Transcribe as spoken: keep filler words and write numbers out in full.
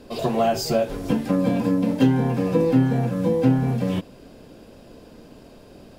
From last set.